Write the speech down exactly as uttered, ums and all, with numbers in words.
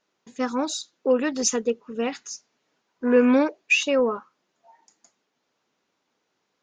Référence au lieu de sa découverte, le mont Cheoah.